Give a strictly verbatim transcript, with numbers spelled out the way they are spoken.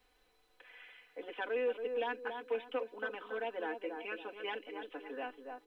El desarrollo de este plan ha supuesto una mejora de la atención social en nuestra ciudad.